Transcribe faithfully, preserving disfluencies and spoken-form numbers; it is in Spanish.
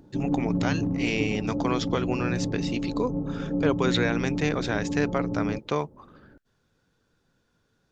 como tal, eh, no conozco alguno en específico, pero pues realmente, o sea, este departamento